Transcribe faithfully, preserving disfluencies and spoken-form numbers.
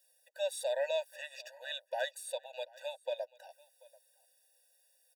ଏକ ସରଳ fixed wheel bike ସବୁ ମଧ୍ୟ ଉପଲବ୍ଧ।